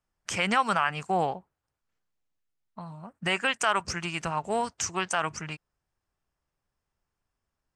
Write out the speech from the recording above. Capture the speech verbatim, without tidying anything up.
개념은 아니고, 어, 네 글자로 불리기도 하고, 두 글자로 불리,